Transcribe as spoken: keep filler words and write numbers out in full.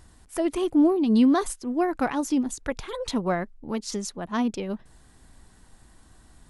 So take warning, you must work or else you must pretend to work, which is what I do.